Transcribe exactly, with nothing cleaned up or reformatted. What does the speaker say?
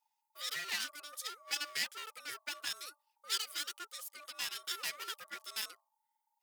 మనం మాట్లాడుతున్న ఒప్పందాన్ని మీరు వెనక్కి తీసుకుంటున్నారంటే నమ్మలేకపోతున్నాను.